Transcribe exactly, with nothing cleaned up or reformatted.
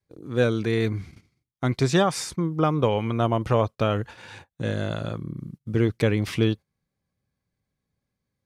väldigt entusiasm bland dem när man pratar eh, brukarinflytande